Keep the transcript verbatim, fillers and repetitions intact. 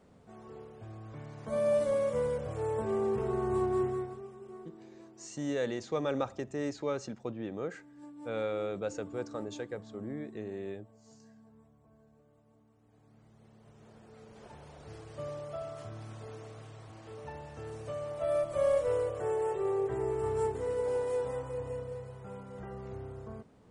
Si elle est soit mal marketée, soit si le produit est moche, euh, bah, ça peut être un échec absolu. Et...